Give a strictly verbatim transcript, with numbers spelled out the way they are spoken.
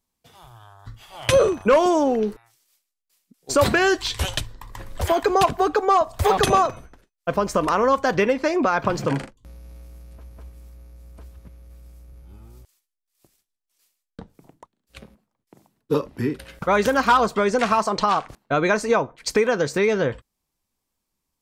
No! So bitch! Fuck him up, fuck him up, fuck him up! I punched him. I don't know if that did anything, but I punched him. Oh, bitch. Bro, he's in the house, bro. He's in the house on top. Uh, we gotta see. Yo, stay together, stay together.